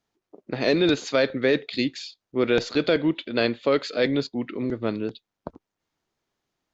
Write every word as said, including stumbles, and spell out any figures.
Nach Ende des Zweiten Weltkriegs wurde das Rittergut in ein volkseigenes Gut umgewandelt.